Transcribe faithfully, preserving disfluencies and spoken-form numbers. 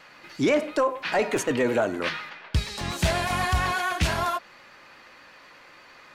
Y esto hay que celebrarlo.